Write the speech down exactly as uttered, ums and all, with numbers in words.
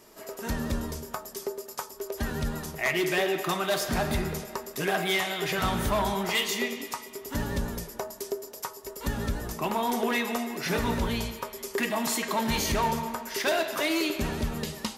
Elle est belle comme la statue de la Vierge, l'enfant Jésus. Comment voulez-vous, je vous prie, que dans ces conditions je prie?